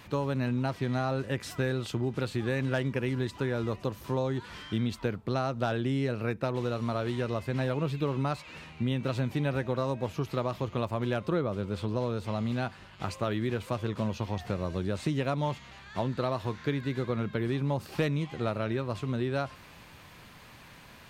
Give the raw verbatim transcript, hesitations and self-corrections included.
Beethoven, El Nacional, Excel, Subú President, La increíble historia del doctor Floyd y mister Platt, Dalí, El retablo de las maravillas, La cena y algunos títulos más, mientras en cine es recordado por sus trabajos con la familia Trueba, desde Soldado de Salamina hasta Vivir es fácil con los ojos cerrados. Y así llegamos a un trabajo crítico con el periodismo Zenit, la realidad a su medida,